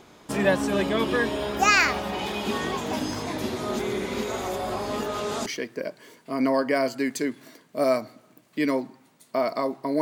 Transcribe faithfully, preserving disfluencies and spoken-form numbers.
See that silly gopher? Yeah. Appreciate that. I know our guys do too. Uh, you know, uh, I, I want